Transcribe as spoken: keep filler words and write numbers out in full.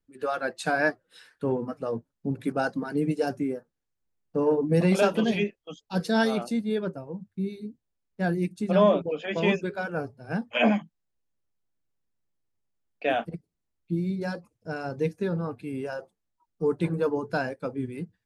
उम्मीदवार अच्छा है तो मतलब उनकी बात मानी भी जाती है। तो मेरे मतलब हिसाब से नहीं। दूसरी दूस, अच्छा एक हाँ चीज ये बताओ कि यार एक चीज सुनो, हमको दूसरी बहुत चीज बेकार लगता है क्या? कि यार आ, देखते हो ना कि यार वोटिंग जब होता है कभी भी